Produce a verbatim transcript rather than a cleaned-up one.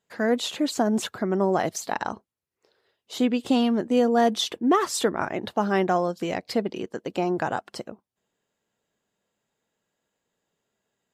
encouraged her son's criminal lifestyle. She became the alleged mastermind behind all of the activity that the gang got up to.